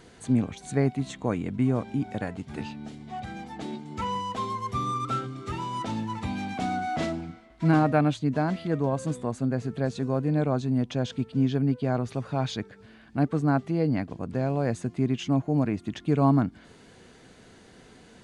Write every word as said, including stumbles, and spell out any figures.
Miloš Cvetić, koji je bio i reditelj. Na današnji dan hiljadu osamsto osamdeset treće. godine rođen je češki književnik Jaroslav Hašek. Najpoznatije njegovo delo je satirično-humoristički roman